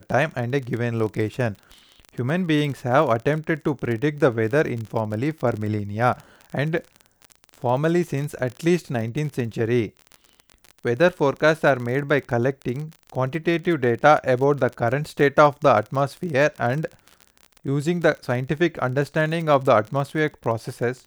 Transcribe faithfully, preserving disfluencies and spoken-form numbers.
time and a given location. Human beings have attempted to predict the weather informally for millennia and formally since at least nineteenth century. Weather forecasts are made by collecting quantitative data about the current state of the atmosphere and using the scientific understanding of the atmospheric processes